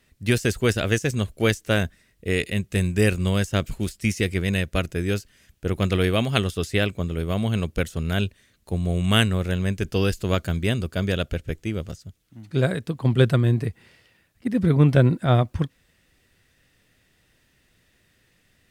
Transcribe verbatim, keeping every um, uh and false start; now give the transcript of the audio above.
Dios es juez. A veces nos cuesta eh, entender, ¿no?, esa justicia que viene de parte de Dios, pero cuando lo llevamos a lo social, cuando lo llevamos en lo personal, como humano, realmente todo esto va cambiando, cambia la perspectiva, pastor. Claro, esto completamente. Aquí te preguntan, uh, ¿por